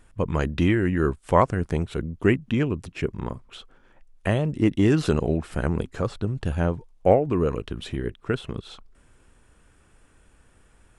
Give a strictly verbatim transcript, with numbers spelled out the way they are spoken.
But, my dear, your father thinks a great deal of the Chipmunks, and it is an old family custom to have all the relatives here at Christmas.